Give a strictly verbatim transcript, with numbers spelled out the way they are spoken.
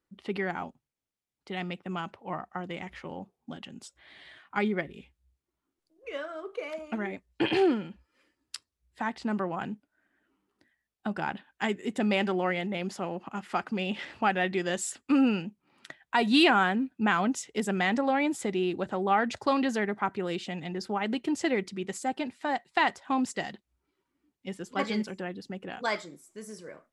figure out, did I make them up or are they actual legends? Are you ready? Yeah, okay. All right. Fact number one. Oh God, I, it's a Mandalorian name, so uh, fuck me. Why did I do this? Mm. Aeon Mount is a Mandalorian city with a large clone deserter population and is widely considered to be the second Fett, Fett homestead. Is this legends, legends or did I just make it up? Legends. This is real.